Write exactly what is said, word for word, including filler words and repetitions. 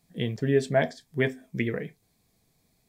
in three ds Max with V-Ray.